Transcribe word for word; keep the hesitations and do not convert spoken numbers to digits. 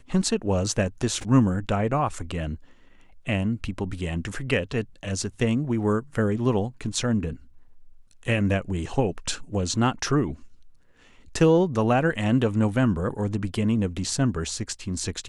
Hence it was that this rumor died off again, and people began to forget it as a thing we were very little concerned in, and that we hoped was not true. Till the latter end of November or the beginning of December sixteen sixty-four,